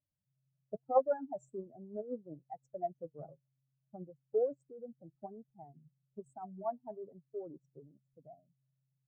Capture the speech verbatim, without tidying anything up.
The program has seen amazing exponential growth, from just four students in twenty ten to some one hundred forty students today.